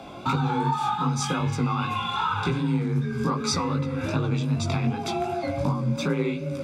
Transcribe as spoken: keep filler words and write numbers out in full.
move on Estelle tonight, giving you rock solid television entertainment on three